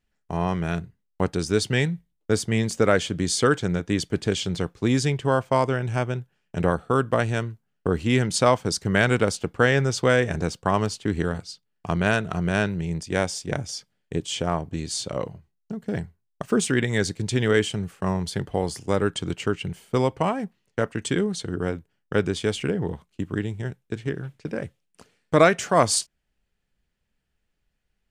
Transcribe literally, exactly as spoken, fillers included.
Amen. What does this mean? This means that I should be certain that these petitions are pleasing to our Father in heaven and are heard by him, for he himself has commanded us to pray in this way and has promised to hear us. Amen, amen means yes, yes, it shall be so. Okay, our first reading is a continuation from Saint Paul's letter to the church in Philippi, chapter two. So we read read this yesterday. We'll keep reading here, it here today. But I trust